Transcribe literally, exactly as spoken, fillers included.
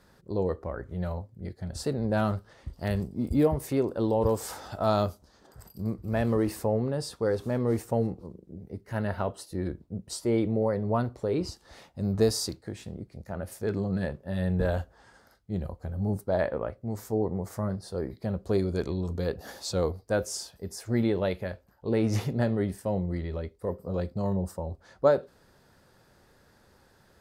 lower part. You know, you're kind of sitting down and you don't feel a lot of uh, memory foamness, whereas memory foam, it kind of helps to stay more in one place. And this seat cushion, you can kind of fiddle on it and uh, you know, kind of move back, like move forward, move front, so you kind of play with it a little bit. So that's, it's really like a lazy memory foam, really like proper, like normal foam. But